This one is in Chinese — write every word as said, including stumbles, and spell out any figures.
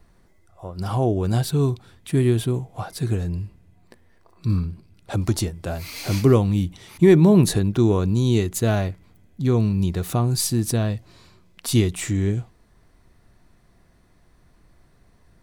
哦，然后我那时候就会觉得说，哇，这个人，嗯，很不简单，很不容易，因为某种程度哦，你也在用你的方式在解决